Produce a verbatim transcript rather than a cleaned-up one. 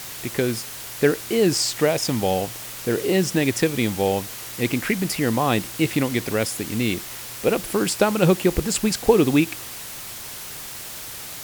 because there is stress involved, there is negativity involved, and it can creep into your mind if you don't get the rest that you need. But up first, I'm going to hook you up with this week's quote of the week.